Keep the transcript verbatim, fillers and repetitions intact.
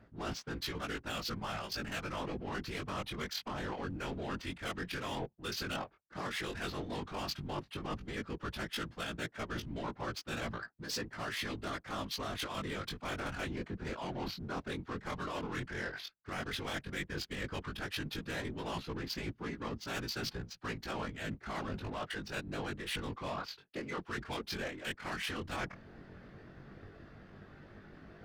less than two hundred thousand miles and have an auto warranty about to expire or no warranty coverage at all? Listen up. CarShield has a low-cost month-to-month vehicle protection plan that covers more parts than ever. Visit carshield.com slash audio to find out how you can pay almost nothing for covered auto repairs. Drivers who activate this vehicle protection today will also receive free roadside assistance, free towing, and car rental options at no additional cost. Get your free quote today at carshield dot com.